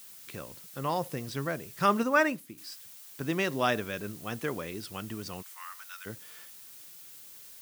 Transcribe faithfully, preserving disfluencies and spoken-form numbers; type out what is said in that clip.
killed, and all things are ready. Come to the wedding feast. But they made light of it and went their ways, one to his own farm, another